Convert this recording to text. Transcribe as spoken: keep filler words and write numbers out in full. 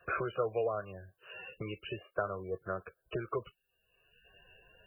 Słyszał wołanie. Nie przystanął jednak, tylko